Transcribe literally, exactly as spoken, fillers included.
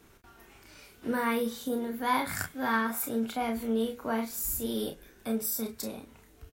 Mae hi'n ferch dda sy'n trefnu gwersi yn sydyn.